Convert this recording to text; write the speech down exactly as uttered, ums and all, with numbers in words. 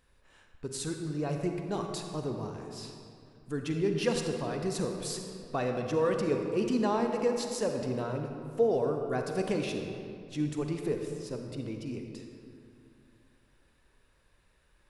But certainly I think not otherwise. Virginia justified his hopes by a majority of eighty-nine against seventy-nine for ratification, June twenty-fifth, seventeen eighty-eight.